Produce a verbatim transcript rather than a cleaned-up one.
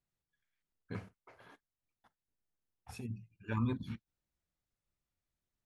É, sim, realmente.